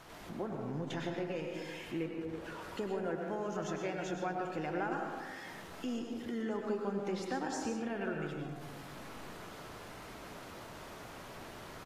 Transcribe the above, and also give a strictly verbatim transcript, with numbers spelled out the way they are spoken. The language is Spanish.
bueno, mucha gente que le, qué bueno el post, no sé qué, no sé cuántos, que le hablaba, y lo que contestaba siempre era lo mismo.